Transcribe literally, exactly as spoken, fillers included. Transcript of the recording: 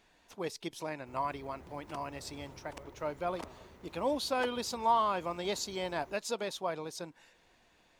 West Gippsland and ninety-one point nine S E N track Latrobe Valley. You can also listen live on the S E N app. That's the best way to listen.